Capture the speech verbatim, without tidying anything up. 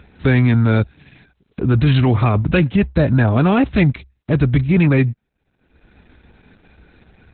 thing and the the digital hub. They get that now, and I think at the beginning they